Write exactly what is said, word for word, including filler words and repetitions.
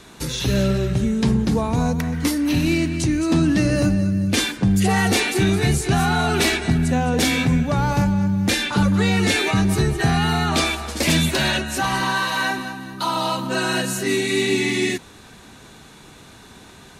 Show you what you need to live. Tell it to me slowly. Tell you what I really want to know. It's the time of the season.